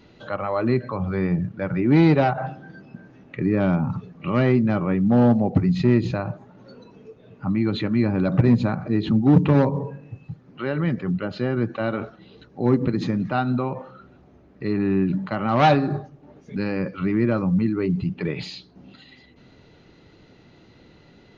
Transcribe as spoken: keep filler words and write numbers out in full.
carnavalescos de, de Rivera, querida reina, rey Momo, princesa, amigos y amigas de la prensa. Es un gusto, realmente un placer estar hoy presentando el Carnaval de Rivera dos mil veintitrés.